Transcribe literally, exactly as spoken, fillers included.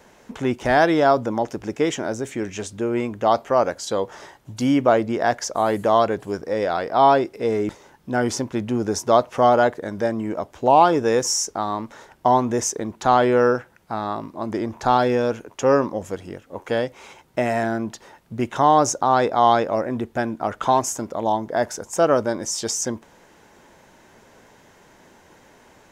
Simply carry out the multiplication as if you're just doing dot products. So d by dxi dotted with aii, a. Now you simply do this dot product, and then you apply this um, on this entire um, on the entire term over here. Okay, and because I I are independent, are constant along x, et cetera, then it's just simple.